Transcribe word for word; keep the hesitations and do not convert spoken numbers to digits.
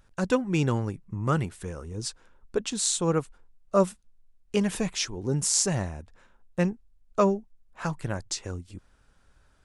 I don't mean only money failures, but just sort of, of ineffectual and sad. And, oh, how can I tell you?